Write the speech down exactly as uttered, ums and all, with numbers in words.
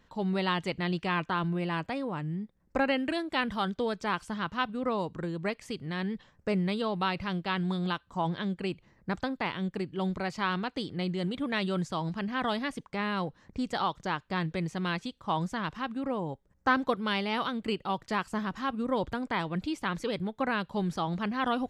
คมเวลา เจ็ดนาฬิกาตามเวลาไต้หวันประเด็นเรื่องการถอนตัวจากสหภาพยุโรปหรือ Brexit นั้นเป็นนโยบายทางการเมืองหลักของอังกฤษนับตั้งแต่อังกฤษลงประชามติในเดือนมิถุนายน สองพันห้าร้อยห้าสิบเก้า ที่จะออกจากการเป็นสมาชิกของสหภาพยุโรปตามกฎหมายแล้วอังกฤษออกจากสหภาพยุโรปตั้งแต่วันที่ สามสิบเอ็ด มกราคม สองพันห้าร้อยหก